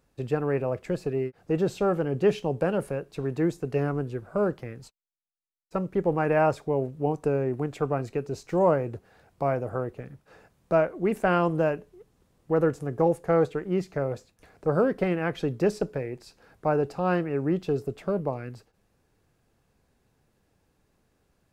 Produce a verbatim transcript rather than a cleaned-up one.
to generate electricity. They just serve an additional benefit to reduce the damage of hurricanes. Some people might ask, well, won't the wind turbines get destroyed by the hurricane? But we found that whether it's in the Gulf Coast or East Coast, the hurricane actually dissipates by the time it reaches the turbines.